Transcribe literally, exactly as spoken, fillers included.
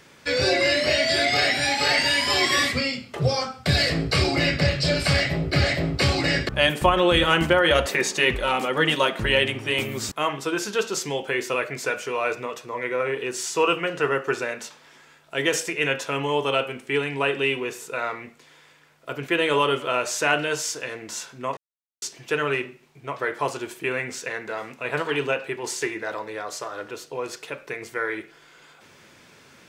And finally, I'm very artistic. Um, I really like creating things. Um, so this is just a small piece that I conceptualized not too long ago. It's sort of meant to represent, I guess, the inner turmoil that I've been feeling lately with, um, I've been feeling a lot of uh, sadness and not, generally not very positive feelings, and um, I haven't really let people see that on the outside. I've just always kept things very